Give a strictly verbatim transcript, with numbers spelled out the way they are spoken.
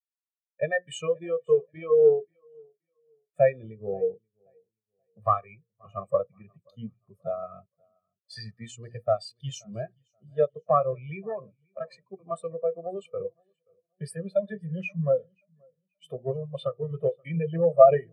Ένα επεισόδιο το οποίο θα είναι λίγο βαρύ όσον αφορά την κριτική που θα συζητήσουμε και θα ασκήσουμε για το παρολίγο πραξικόπημα στο ευρωπαϊκό ποδόσφαιρο. Πιστεύεις αν ξεκινήσουμε στον κόσμο που μας ακούει με το είναι λίγο βαρύ?